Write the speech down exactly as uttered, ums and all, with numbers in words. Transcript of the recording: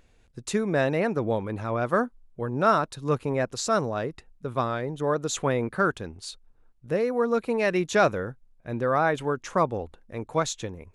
The two men and the woman, however, were not looking at the sunlight, the vines, or the swaying curtains. They were looking at each other, and their eyes were troubled and questioning.